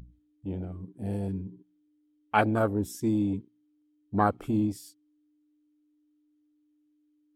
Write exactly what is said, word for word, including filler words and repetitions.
you know, and I never see my peace